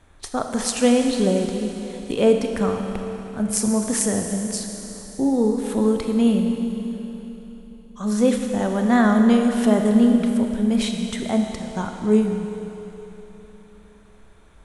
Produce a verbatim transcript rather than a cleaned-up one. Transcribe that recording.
But the strange lady, the aide-de-camp, and some of the servants all followed him in, as if there were now no further need for permission to enter that room.